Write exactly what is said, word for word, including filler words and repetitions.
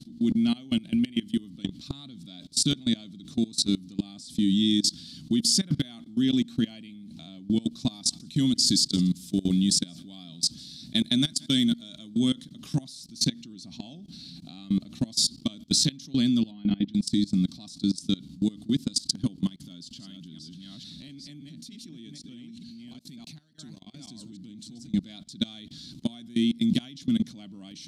would know, and, and many of you have been part of that, certainly over the course of the last few years, we've set about really creating a world-class procurement system for New South Wales. And, and that's been a, a work across the sector as a whole, um, across both the central and the line agencies and the clusters that work with us to help make those changes. And, and particularly it's been, I think, characterised, as we've been talking about today, by the engagement and collaboration